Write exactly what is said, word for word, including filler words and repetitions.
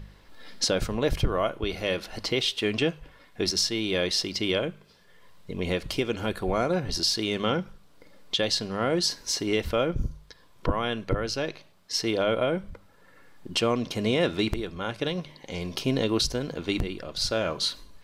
So from left to right we have Hitesh Joonja, who's the C E O C T O. Then we have Kevin Hokawana, who's the C M O. Jason Rose, C F O. Brian Barazak, C O O. John Kinnear, V P of Marketing, and Ken Eggleston, V P of Sales.